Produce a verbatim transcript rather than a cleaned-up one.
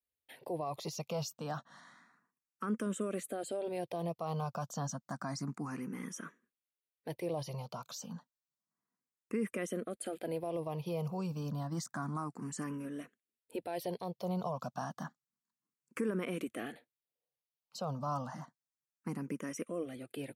kuvauksissa kesti ja Anton suoristaa solmiotaan ja painaa katsensa takaisin puhelimeensa. Mä tilasin jo taksin. Pyyhkäisen otsaltani valuvan hien huiviin ja viskaan laukun sängylle. Hipaisen Antonin olkapäätä. Kyllä me ehditään. Se on valhe. Meidän pitäisi olla jo kirkossa.